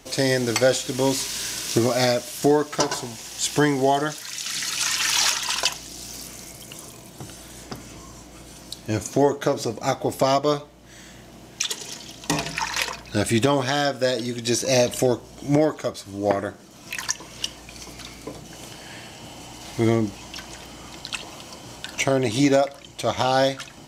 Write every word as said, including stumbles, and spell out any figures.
Sauteing the vegetables. We're going to add four cups of spring water and four cups of aquafaba. Now if you don't have that, you could just add four more cups of water. We're going to turn the heat up to high